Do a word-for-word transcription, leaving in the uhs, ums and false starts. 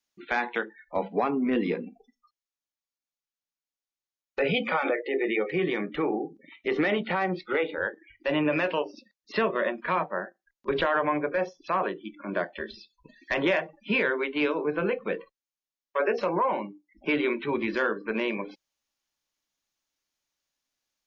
factor of one million. The heat conductivity of helium two is many times greater than in the metals silver and copper, which are among the best solid heat conductors. And yet, here we deal with a liquid. For this alone, helium two deserves the name of